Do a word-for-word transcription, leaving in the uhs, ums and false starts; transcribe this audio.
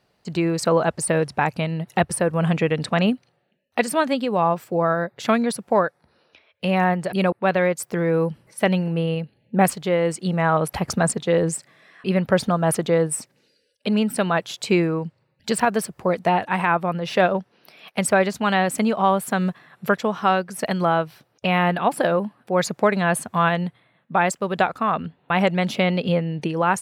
to do solo episodes back in episode one hundred twenty. I just want to thank you all for showing your support. And, you know, whether it's through sending me messages, emails, text messages, even personal messages, it means so much to just have the support that I have on the show. And so I just want to send you all some virtual hugs and love, and also for supporting us on bias boba dot com. I had mentioned in the last